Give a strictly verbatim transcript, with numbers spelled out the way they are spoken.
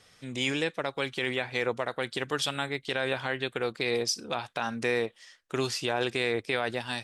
Imprescindible para cualquier viajero, para cualquier persona que quiera viajar, yo creo que es bastante crucial que, que vayas a